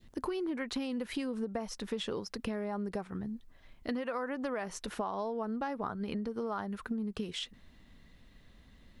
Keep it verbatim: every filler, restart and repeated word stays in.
The Queen had retained a few of the best officials to carry on the government, and had ordered the rest to fall one by one into the line of communication.